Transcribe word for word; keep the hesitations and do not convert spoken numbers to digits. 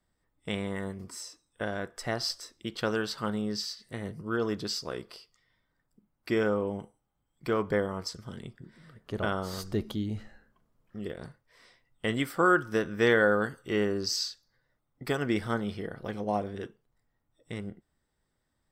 and uh, test each other's honeys and really just like go go bear on some honey. Get all um, sticky. Yeah. And you've heard that there is gonna be honey here, like a lot of it. And